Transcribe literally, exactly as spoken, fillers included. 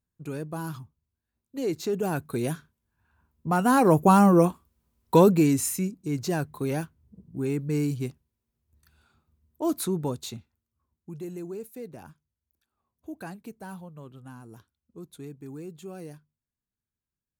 dụ ebe ahụ na-echedo akụ ya ma na-arọkwa nrọ ka ọ ga-esi eji akụ ya wee mee ihe. Otu ụbọchị, udele wee fedaa hụ ka nkịta ahụ nọdụ n'ala otu ebe wee jụọ ya,